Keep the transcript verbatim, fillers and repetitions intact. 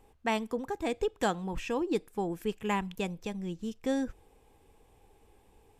Bạn cũng có thể tiếp cận một số dịch vụ việc làm dành cho người di cư.